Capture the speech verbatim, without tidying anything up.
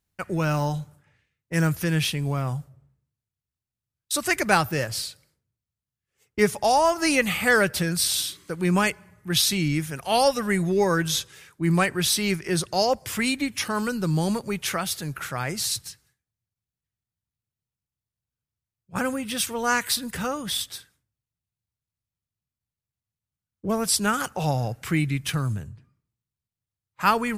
well and I'm finishing well. So think about this. If all the inheritance that we might receive and all the rewards we might receive is all predetermined the moment we trust in Christ, why don't we just relax and coast? Well, it's not all predetermined. How we